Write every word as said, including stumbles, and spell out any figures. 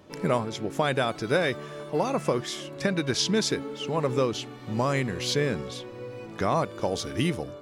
You know, as we'll find out today, a lot of folks tend to dismiss it as one of those minor sins. God calls it evil.